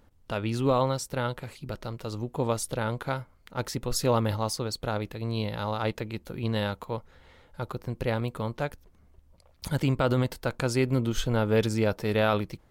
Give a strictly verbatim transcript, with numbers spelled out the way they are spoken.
tá vizuálna stránka, chýba tam tá zvuková stránka. Ak si posielame hlasové správy, tak nie, ale aj tak je to iné ako, ako ten priamy kontakt. A tým pádom je to taká zjednodušená verzia tej reality.